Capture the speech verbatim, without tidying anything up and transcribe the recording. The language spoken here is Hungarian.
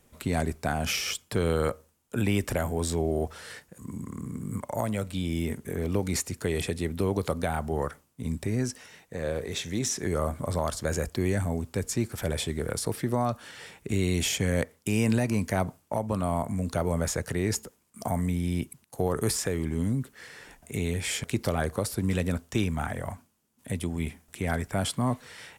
kiállítást létrehozó anyagi, logisztikai és egyéb dolgot a Gábor intéz, és visz, ő az arcvezetője, ha úgy tetszik, a feleségével, Szofival, és én leginkább abban a munkában veszek részt, amikor összeülünk, és kitaláljuk azt, hogy mi legyen a témája egy új kiállításnak.